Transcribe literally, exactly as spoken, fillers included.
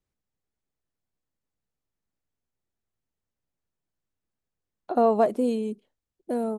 Ờ, vậy thì ờ,